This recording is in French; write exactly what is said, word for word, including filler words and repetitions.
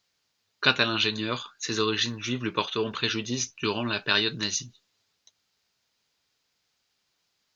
Quant à l'ingénieur, ses origines juives lui porteront préjudice durant la période nazie.